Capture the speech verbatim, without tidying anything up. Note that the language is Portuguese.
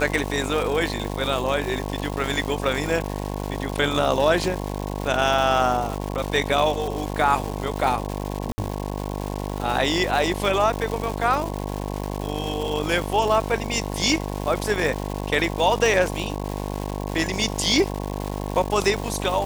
Sabe o que ele fez hoje? Ele foi na loja, ele pediu pra mim, ligou pra mim, né? Pediu pra ele na loja pra, pra pegar o, o carro, meu carro. Aí, aí foi lá, pegou meu carro, o, levou lá pra ele medir, olha pra você ver, que era igual da Yasmin, pra ele medir pra poder ir buscar o,